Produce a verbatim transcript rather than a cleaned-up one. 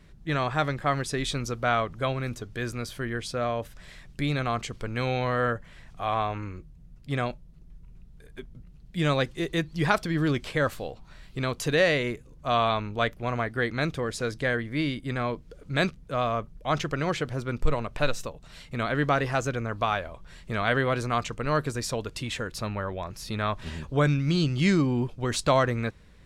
you know, having conversations about going into business for yourself, being an entrepreneur, um, you know, you know, like it, it, you have to be really careful. You know, today, um, like one of my great mentors says, Gary Vee, you know, men, uh, entrepreneurship has been put on a pedestal. You know, everybody has it in their bio. You know, everybody's an entrepreneur because they sold a T-shirt somewhere once, you know. Mm-hmm. When me and you were starting this,